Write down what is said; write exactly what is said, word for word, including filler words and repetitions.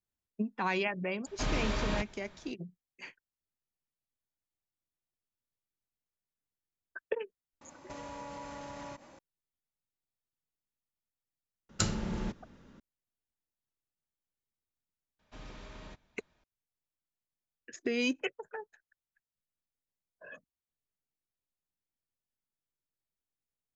Então, aí é bem mais quente, né, que aqui. Sim.